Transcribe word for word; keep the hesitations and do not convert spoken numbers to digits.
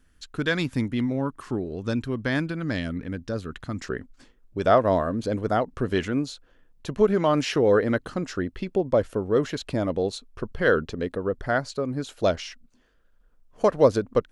Could anything be more cruel than to abandon a man in a desert country, without arms and without provisions, to put him on shore in a country peopled by ferocious cannibals, prepared to make a repast on his flesh? What was it but